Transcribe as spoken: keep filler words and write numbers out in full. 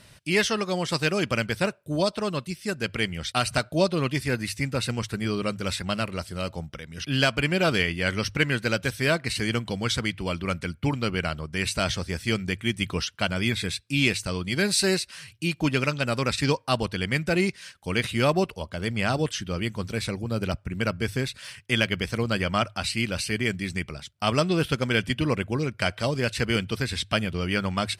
Y eso es lo que vamos a hacer hoy. Para empezar, cuatro noticias de premios. Hasta cuatro noticias distintas hemos tenido durante la semana relacionada con premios. La primera de ellas, los premios de la T C A, que se dieron como es habitual durante el turno de verano de esta asociación de críticos canadienses y estadounidenses, y cuyo gran ganador ha sido Abbott Elementary, Colegio Abbott o Academia Abbott, si todavía encontráis alguna de las primeras veces en la que empezaron a llamar así la serie en Disney Plus. Hablando de esto de cambiar el título, recuerdo el cacao de H B O, entonces España, todavía no Max,